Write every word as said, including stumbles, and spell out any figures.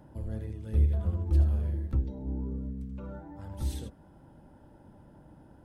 already late and I'm tired. I'm so